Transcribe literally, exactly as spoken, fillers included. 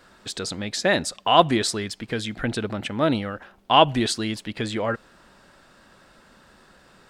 This doesn't make sense. Obviously, it's because you printed a bunch of money, or obviously, it's because you are.